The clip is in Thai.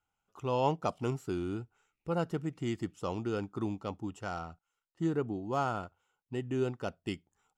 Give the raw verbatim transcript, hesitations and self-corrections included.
คล้องกับหนังสือพระราชพิธีสิบสองเดือนกรุงกัมพูชาที่ระบุว่าในเดือนกัตติก